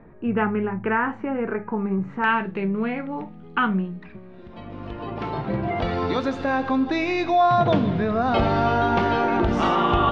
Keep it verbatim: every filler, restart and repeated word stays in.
y dame la gracia de recomenzar de nuevo. Amén. Dios está contigo a donde vas.